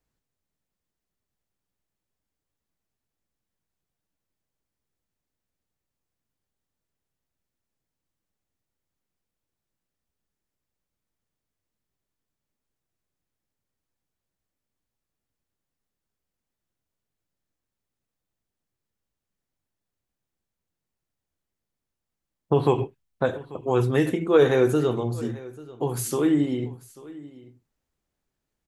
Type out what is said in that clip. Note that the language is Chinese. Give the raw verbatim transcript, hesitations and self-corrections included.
哦，还我没听过耶还有这种东西哦，所以